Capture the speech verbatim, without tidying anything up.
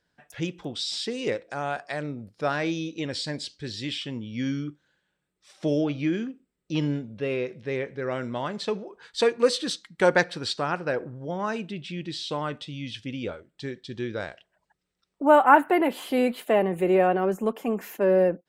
people see it uh, and they, in a sense, position you for you in their their their own mind. So so let's just go back to the start of that. Why did you decide to use video to to do that? Well, I've been a huge fan of video, and I was looking for